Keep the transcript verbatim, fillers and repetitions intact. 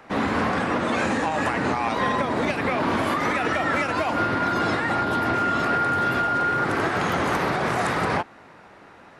Oh my God. We gotta go. We gotta go. We gotta go. We gotta go.